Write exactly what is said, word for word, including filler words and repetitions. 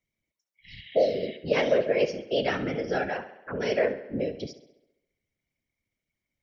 He had was raised in Edam, Minnesota, and later moved to